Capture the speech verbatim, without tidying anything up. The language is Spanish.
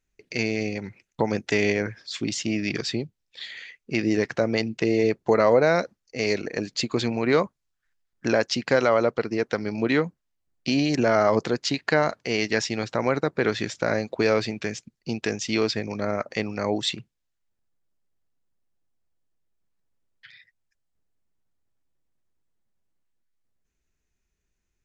eh, cometer suicidio, ¿sí? Y directamente, por ahora, el, el chico se murió, la chica de la bala perdida también murió, y la otra chica, ella sí no está muerta, pero sí está en cuidados inten- intensivos en una, en una U C I.